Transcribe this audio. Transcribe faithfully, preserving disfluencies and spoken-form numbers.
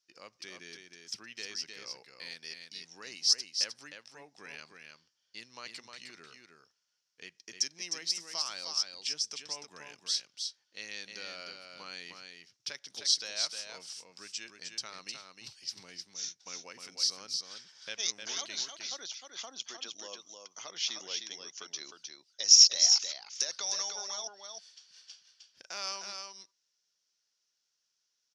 updated, updated three days, three days ago, ago, and it and erased, erased every, every program, program in my in computer. My computer. It, it, it didn't it erase didn't the erase files, files, just the just programs. The programs. And, and uh, uh, my, my technical, technical staff, staff of, of Bridget, Bridget and Tommy, and Tommy my, my, my wife, my and, wife son, and son, have hey, been working. How does, how, does, how, does, how does Bridget how does love, love, how does she how does like being referred to, to as staff? As staff. That going, that over, going well? over well? Um, um